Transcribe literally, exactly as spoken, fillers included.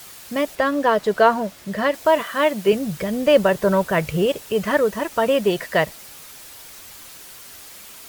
मैं तंग आ चुका हूँ घर पर हर दिन गंदे बर्तनों का ढेर इधर उधर पड़े देखकर।